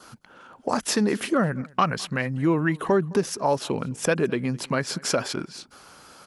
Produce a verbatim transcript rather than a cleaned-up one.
Watson, if you're an honest man, you'll record this also and set it against my successes.